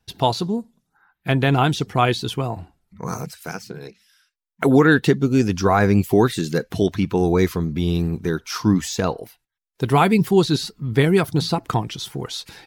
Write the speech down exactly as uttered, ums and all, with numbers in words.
is possible. And then I'm surprised as well. Wow, that's fascinating. What are typically the driving forces that pull people away from being their true self? The driving force is very often a subconscious force.